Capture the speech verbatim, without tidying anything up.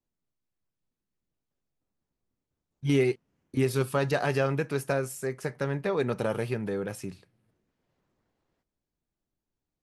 ¿Y, eh, y eso fue allá, allá donde tú estás exactamente o en otra región de Brasil?